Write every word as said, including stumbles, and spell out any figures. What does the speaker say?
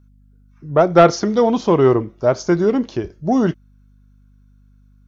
Ben dersimde onu soruyorum. Derste diyorum ki bu ülke